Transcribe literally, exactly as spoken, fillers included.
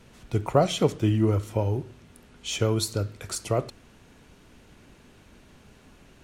The crash of the U F O shows that extraterrestrials